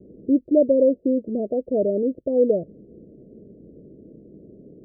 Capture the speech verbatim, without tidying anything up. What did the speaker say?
इतले बरे शूज म्हाका खऱ्यांनीच पावल्या.